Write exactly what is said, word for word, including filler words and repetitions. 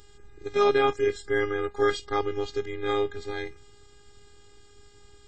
The Philadelphia Experiment, of course, probably most of you know, because I